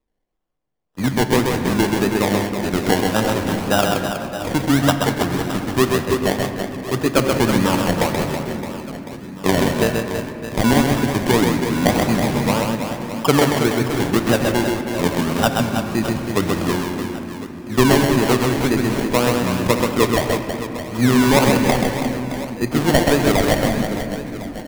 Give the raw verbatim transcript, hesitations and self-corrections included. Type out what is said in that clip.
Et toujours en place de la